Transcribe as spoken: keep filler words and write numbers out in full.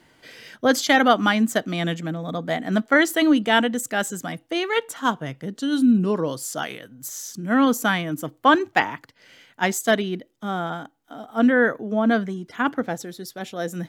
Let's chat about mindset management a little bit. And the first thing we got to discuss is my favorite topic. It is neuroscience. Neuroscience, a fun fact. I studied uh, uh, under one of the top professors who specialize in the